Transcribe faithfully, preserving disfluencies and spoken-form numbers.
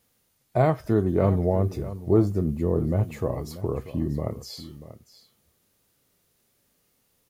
After the unwanted, Wisdom joined Metros for a few months.